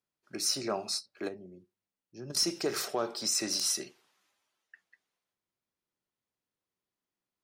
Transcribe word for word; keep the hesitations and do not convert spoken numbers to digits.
Le silence, la nuit, je ne sais quel froid qui saisissait.